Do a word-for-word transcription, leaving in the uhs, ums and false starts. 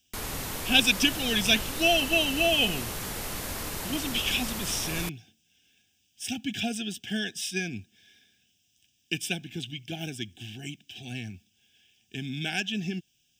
has a different word. He's like, whoa, whoa, whoa. It wasn't because of his sin. It's not because of his parents' sin. It's that because we God has a great plan. Imagine him